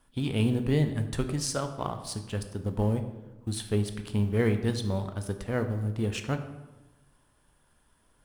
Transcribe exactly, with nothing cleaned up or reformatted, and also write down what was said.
He ain't a bit and took hisself off, suggested the boy, whose face became very dismal as the terrible idea struck him.